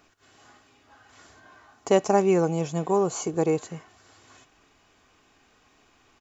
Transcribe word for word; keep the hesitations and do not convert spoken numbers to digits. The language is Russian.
ты отравила нежный голос сигаретой